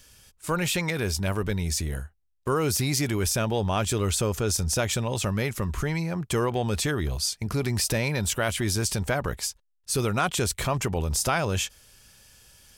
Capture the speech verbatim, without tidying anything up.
Furnishing it has never been easier. Burrow's easy-to-assemble modular sofas and sectionals are made from premium, durable materials, including stain and scratch-resistant fabrics. So they're not just comfortable and stylish,